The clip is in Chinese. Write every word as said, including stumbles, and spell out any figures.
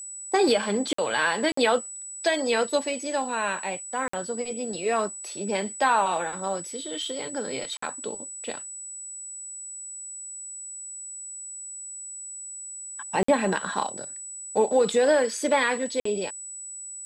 但也很久啦。那你要，但你要坐飞机的话，哎，当然了，坐飞机你又要提前到，然后其实时间可能也差不多这样。环境还蛮好的。我我觉得西班牙就这一点。